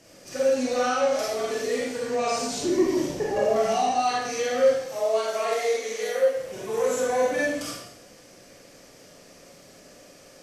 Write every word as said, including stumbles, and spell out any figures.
It's going to be loud. I want the neighbors across the street. I want Hallmark to hear it. I want Rite Aid to hear it. The doors are open.